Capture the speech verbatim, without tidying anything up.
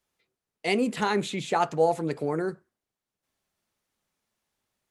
anytime she shot the ball from the corner,